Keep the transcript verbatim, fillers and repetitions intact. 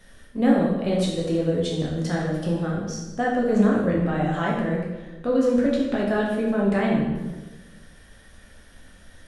No, answered the theologian of the time of King Hans, that book is not written by a Heiberg, but was imprinted by Godfrey von Geiman.